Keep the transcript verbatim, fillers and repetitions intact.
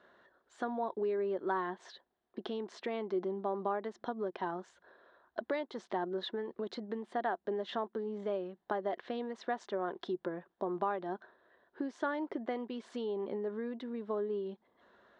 somewhat weary at last, became stranded in Bombarda's public house, a branch establishment which had been set up in the Champs-Élysées by that famous restaurant keeper, Bombarda, whose sign could then be seen in the Rue de Rivoli,